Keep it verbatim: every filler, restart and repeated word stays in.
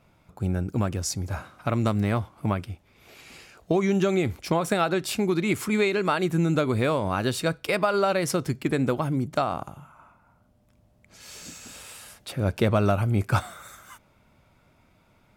갖고 있는 음악이었습니다. 아름답네요, 음악이. 오윤정님, 중학생 아들 친구들이 프리웨이를 많이 듣는다고 해요. 아저씨가 깨발랄해서 듣게 된다고 합니다. 제가 깨발랄합니까?